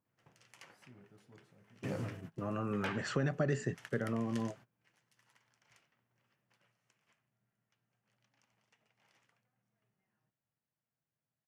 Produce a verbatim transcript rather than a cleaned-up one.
see what this looks like. No, no, no, me suena, parece, pero no, no.